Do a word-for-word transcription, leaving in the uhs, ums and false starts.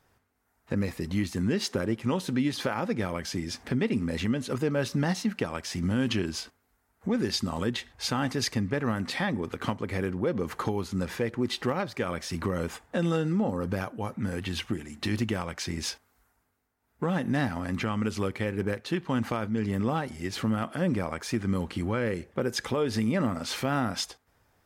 The method used in this study can also be used for other galaxies, permitting measurements of their most massive galaxy mergers. With this knowledge, scientists can better untangle the complicated web of cause and effect which drives galaxy growth and learn more about what mergers really do to galaxies. Right now, Andromeda is located about two point five million light-years from our own galaxy, the Milky Way, but it's closing in on us fast.